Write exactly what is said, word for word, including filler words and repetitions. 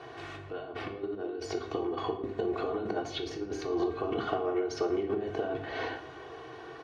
به افراد در استخدام خود امکان دسترسی به سازوکار خبررسانی بهتر